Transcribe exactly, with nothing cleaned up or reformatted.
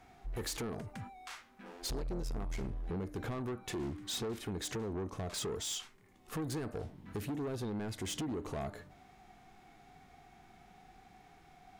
External. Selecting this option will make the Convert two slave to an external word clock source. For example, if utilizing a Master Studio clock,